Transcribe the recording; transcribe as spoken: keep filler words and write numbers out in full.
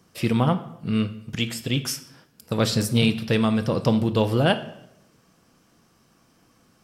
firma Brickstrix. To właśnie z niej tutaj mamy to, tą budowlę.